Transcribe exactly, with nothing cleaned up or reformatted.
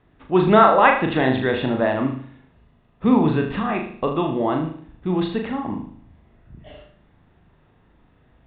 was not like the transgression of Adam, who was a type of the one who was to come.